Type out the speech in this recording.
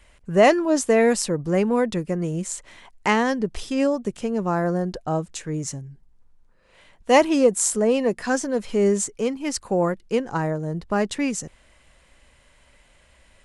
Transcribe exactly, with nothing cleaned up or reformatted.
Then was there Sir Blamor de Ganis, and appealed the King of Ireland of treason, that he had slain a cousin of his in his court in Ireland by treason.